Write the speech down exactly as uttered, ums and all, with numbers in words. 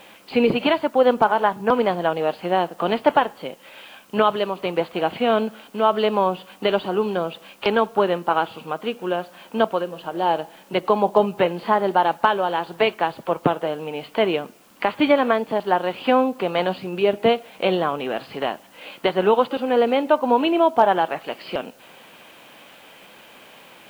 Si ni siquiera se pueden pagar las nóminas de la universidad con este parche, no hablemos de investigación, no hablemos de los alumnos que no pueden pagar sus matrículas, no podemos hablar de cómo compensar el varapalo a las becas por parte del Ministerio. Castilla-La Mancha es la región que menos invierte en la universidad. Desde luego, esto es un elemento como mínimo para la reflexión.